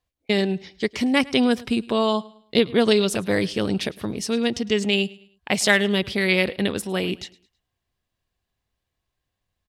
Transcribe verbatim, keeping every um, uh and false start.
and you're connecting with people. It really was a very healing trip for me. So we went to Disney. I started my period and it was late.